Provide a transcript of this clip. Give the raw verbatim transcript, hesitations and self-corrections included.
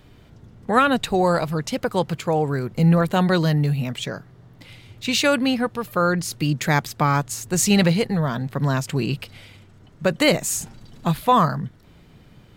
We're on a tour of her typical patrol route in Northumberland, New Hampshire. She showed me her preferred speed trap spots, the scene of a hit and run from last week. But this, a farm,